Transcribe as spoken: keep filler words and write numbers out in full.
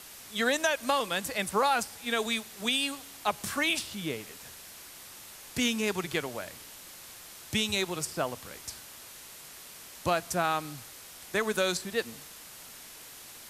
you're in that moment, and for us, you know, we, we appreciated being able to get away, being able to celebrate. But um, there were those who didn't.